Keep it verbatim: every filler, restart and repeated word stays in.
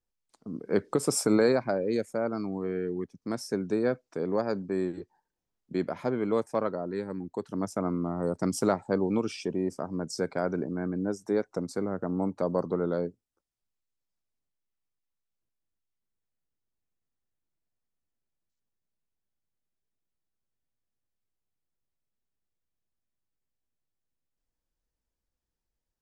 القصص اللي هي حقيقية فعلا و... وتتمثل ديت الواحد بي... بيبقى حابب اللي هو يتفرج عليها من كتر مثلا ما هي تمثيلها حلو. نور الشريف، أحمد زكي، عادل إمام، الناس ديت تمثيلها كان ممتع برضه للعين.